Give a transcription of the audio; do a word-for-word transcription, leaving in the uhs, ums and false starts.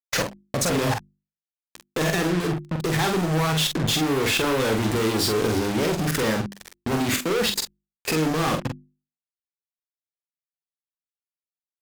I'll tell you that. And, and having watched Gio Urshela every day as a, as a Yankee fan, when he first came up,